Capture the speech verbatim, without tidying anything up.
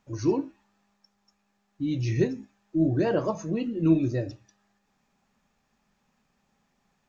Uqjun yeǧhed ugar ɣef win n umdan.